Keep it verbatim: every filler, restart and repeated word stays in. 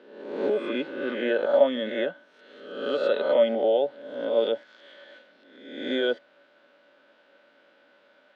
Hopefully there'll be a coin in here. It looks like a coin wall. About a year